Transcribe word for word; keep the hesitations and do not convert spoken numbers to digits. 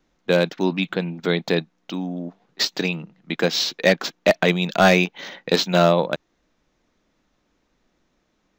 that will be converted to string, because x I mean I is now